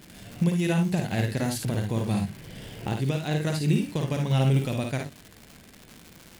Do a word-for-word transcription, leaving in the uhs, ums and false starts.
menyiramkan air keras kepada korban. Akibat air keras ini, korban mengalami luka bakar